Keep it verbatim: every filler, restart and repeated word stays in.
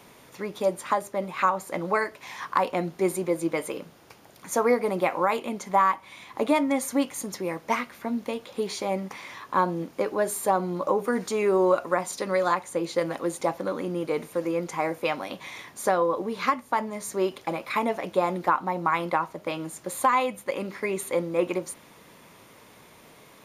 three kids, husband, house, and work. I am busy, busy, busy. So we're going to get right into that. Again this week, since we are back from vacation, um, it was some overdue rest and relaxation that was definitely needed for the entire family. So we had fun this week, and it kind of, again, got my mind off of things besides the increase in negative